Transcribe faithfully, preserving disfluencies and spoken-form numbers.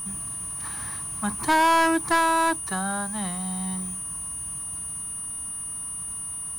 また歌ったね。